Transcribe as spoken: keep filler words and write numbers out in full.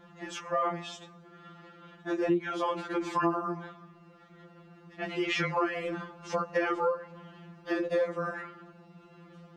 is Christ. And then he goes on to confirm, and he shall reign forever and ever.